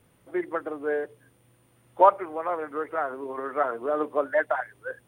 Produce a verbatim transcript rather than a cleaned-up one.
Appeal பண்ணுறது கோர்ட்டுக்கு போனால் ரெண்டு வருஷம் ஆகுது, ஒரு வருஷம் ஆகுது, அது லேட் ஆகுது.